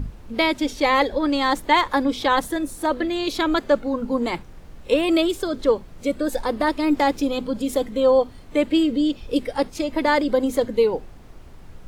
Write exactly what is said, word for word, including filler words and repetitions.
च शैल होने आस्तै अनुशासन सभनें शा म्हत्तवपूर्ण गुण ऐ। एह् नेईं सोचो जे तुस अद्धा घैंटा चिरें पुज्जी सकदे ओ ते फ्ही बी इक अच्छे खढारी बनी सकदे ओ।